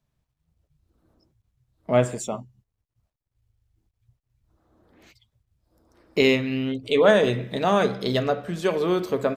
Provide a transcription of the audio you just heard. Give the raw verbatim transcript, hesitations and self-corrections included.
Ouais, c'est ça. Et, hum, et ouais, et, et non, et il y en a plusieurs autres comme